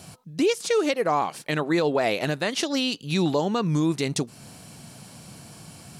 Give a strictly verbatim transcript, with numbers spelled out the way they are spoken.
These two hit it off in a real way, and eventually Euloma moved into